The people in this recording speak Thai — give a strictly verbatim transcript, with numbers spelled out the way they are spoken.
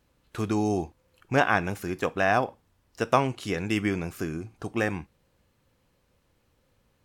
To do เมื่ออ่านหนังสือจบแล้วจะต้องเขียนรีวิวหนังสือทุกเล่ม